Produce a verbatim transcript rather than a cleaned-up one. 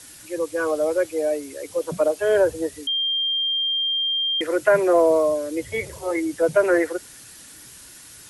qué es lo que hago. La verdad que hay, hay cosas para hacer, así que sí, disfrutando mis hijos y tratando de disfrutar